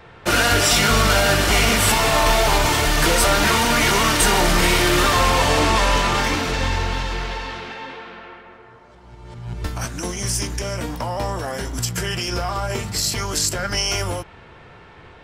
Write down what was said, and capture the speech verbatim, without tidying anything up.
Think that I'm alright with your pretty lies. You would stab me in my